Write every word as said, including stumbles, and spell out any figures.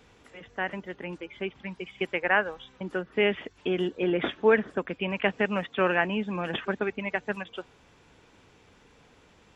Debe estar entre treinta y seis y treinta y siete grados. Entonces, el, el esfuerzo que tiene que hacer nuestro organismo, el esfuerzo que tiene que hacer nuestro